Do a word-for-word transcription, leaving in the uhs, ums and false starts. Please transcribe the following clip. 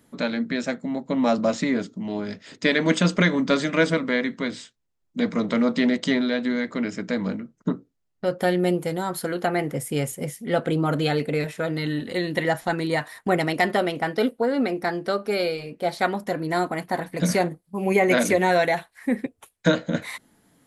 Tal empieza como con más vacíos, como de- tiene muchas preguntas sin resolver y pues de pronto no tiene quien le ayude con ese tema, ¿no? Totalmente, ¿no? Absolutamente, sí, es, es lo primordial, creo yo, en el, entre la familia. Bueno, me encantó, me encantó el juego y me encantó que, que hayamos terminado con esta reflexión. Fue muy Dale. aleccionadora.